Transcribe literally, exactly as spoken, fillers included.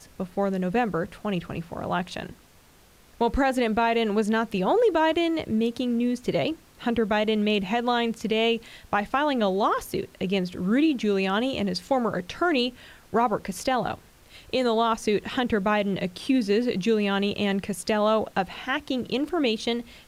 before the November twenty twenty-four election. Well, President Biden was not the only Biden making news today. Hunter Biden made headlines today by filing a lawsuit against Rudy Giuliani and his former attorney, Robert Costello. In the lawsuit, Hunter Biden accuses Giuliani and Costello of hacking information